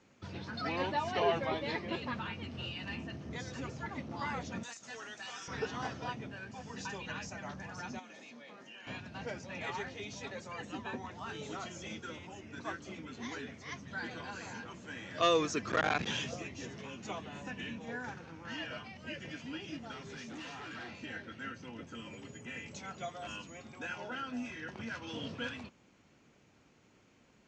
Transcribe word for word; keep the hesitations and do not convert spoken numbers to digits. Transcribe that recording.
World star, my nigga. And I said, yeah, there's a freaking crash on that corner. But we're still going to send our buses out anyway. Because education is our number one thing. But you need to hope that their team is winning. Oh, it was a crash. Yeah, you can just leave without saying goodbye. They don't care because they're so in tune with the game. Um, now, around here, we have a little betting.